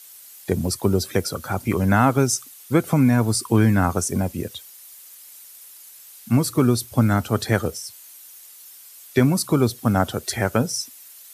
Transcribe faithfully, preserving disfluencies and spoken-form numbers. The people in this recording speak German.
Der Musculus flexor carpi ulnaris wird vom Nervus ulnaris innerviert. Musculus pronator teres. Der Musculus pronator teres